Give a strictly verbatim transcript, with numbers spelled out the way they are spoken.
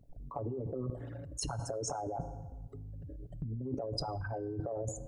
嗰啲嘢都拆走晒啦。呢度就係個